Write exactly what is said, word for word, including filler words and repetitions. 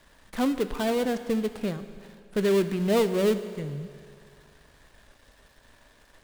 come to pilot us into camp, for there would be no road soon.